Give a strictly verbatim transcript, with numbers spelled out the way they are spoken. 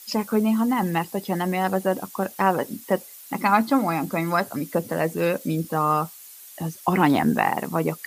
csak hogy néha nem, mert hogyha nem élvezed, akkor elvezed. Tehát nekem egy csomó olyan könyv volt, ami kötelező, mint a, az Aranyember, vagy a